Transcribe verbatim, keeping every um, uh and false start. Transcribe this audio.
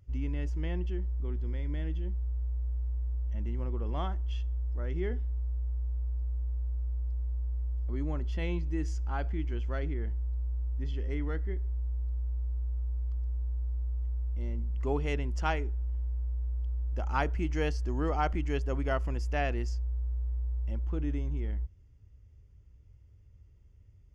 D N S manager, go to domain manager, and then you want to go to launch right here. And we want to change this I P address right here. This is your A record. And go ahead and type the I P address, the real I P address that we got from the status, and put it in here.